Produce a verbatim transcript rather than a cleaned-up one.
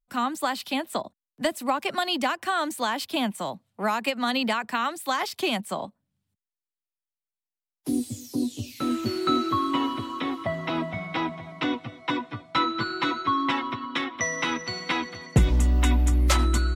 com slash cancel. That's rocketmoney.com slash cancel. rocketmoney.com slash cancel.